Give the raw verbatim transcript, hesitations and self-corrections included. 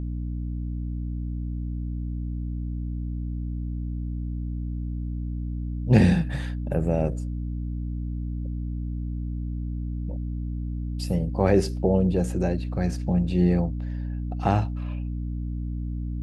Exato. Sim, corresponde, a cidade corresponde a